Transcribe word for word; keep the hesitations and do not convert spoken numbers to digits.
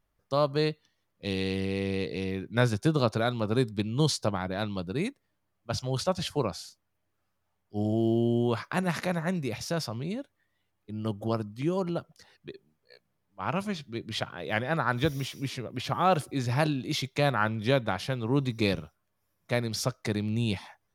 الطابة آآ نازلة تضغط ريال مدريد بالنُص تبع ريال مدريد، بس ما وصلتش فرص. وأنا كان عندي إحساس أمير إنه جوارديولا ب ما أعرفش ب مش يعني أنا عن جد مش مش مش عارف إذا هل الإشي كان عن جد عشان روديجر كان مسكر منيح